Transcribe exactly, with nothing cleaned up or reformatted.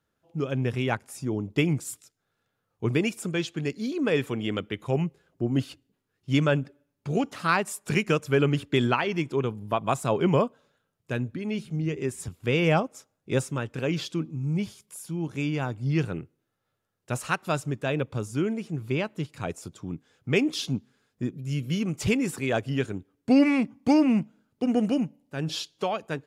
nur an eine Reaktion denkst. Und wenn ich zum Beispiel eine E-Mail von jemandem bekomme, wo mich jemand brutal triggert, weil er mich beleidigt oder was auch immer, dann bin ich mir es wert, erstmal drei Stunden nicht zu reagieren. Das hat was mit deiner persönlichen Wertigkeit zu tun. Menschen, die wie im Tennis reagieren, bum, bum, bum, bum, bum, dann, dann,